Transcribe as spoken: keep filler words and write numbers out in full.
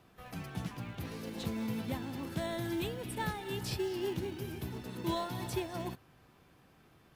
只要和你在一起，我就